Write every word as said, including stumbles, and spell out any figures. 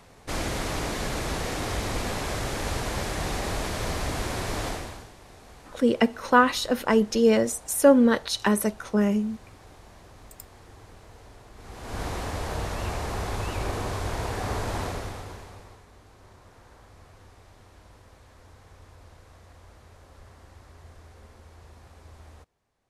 A clash of ideas so much as a clang.